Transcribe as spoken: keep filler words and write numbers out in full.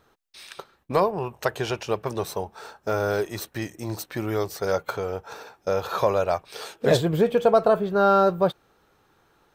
No, takie rzeczy na pewno są e, inspi inspirujące jak e, e, cholera. Wiesz, w życiu trzeba trafić na właśnie